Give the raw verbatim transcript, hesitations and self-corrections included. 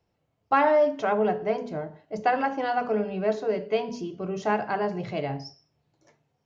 Parallel Travel Adventure está relacionada con el universo de Tenchi por usar alas ligeras.